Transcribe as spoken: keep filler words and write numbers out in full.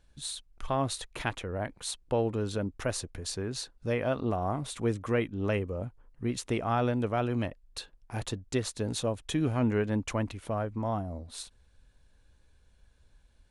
past cataracts, boulders, and precipices, they at last, with great labour, reached the island of Allumette, at a distance of two hundred and twenty-five miles.